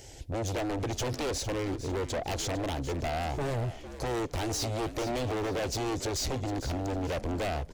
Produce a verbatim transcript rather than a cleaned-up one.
민주당원들이 절대 손을 이거 저 악수하면 안 된다. 네. 그 간식 이유 때문에 여러 가지 저 세균 감염이라든가